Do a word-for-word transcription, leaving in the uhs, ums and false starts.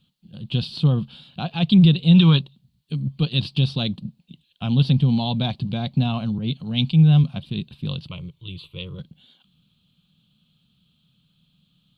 just sort of, I, I can get into it, but it's just like, I'm listening to them all back to back now and ra- ranking them. I feel, feel it's my least favorite.